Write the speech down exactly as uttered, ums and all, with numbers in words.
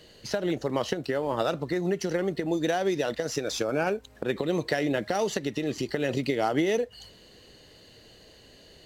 la información que vamos a dar porque es un hecho realmente muy grave y de alcance nacional. Recordemos que hay una causa que tiene el fiscal Enrique Gavier